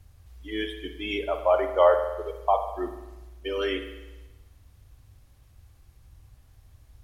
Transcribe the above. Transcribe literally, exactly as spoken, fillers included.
used to be a bodyguard for the pop group Milli